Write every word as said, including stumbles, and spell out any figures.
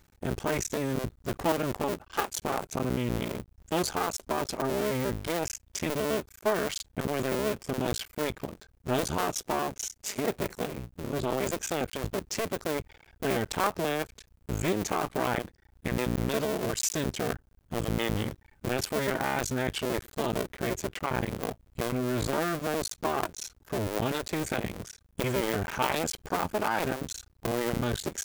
and placed in the quote-unquote hotspots on the menu. Those hotspots are where your guests tend to look first and where they look the most frequent. Those hotspots typically, there's always exceptions, but typically they are top left, then top right, and then middle or center of the menu. And that's where your eyes naturally flutter. It creates a triangle. You want to reserve those spots for one of two things. Either your highest profit items or your most expensive